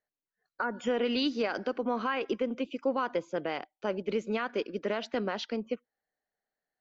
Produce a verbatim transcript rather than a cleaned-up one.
Адже релігія допомагає ідентифікувати себе та відрізняти від решти мешканців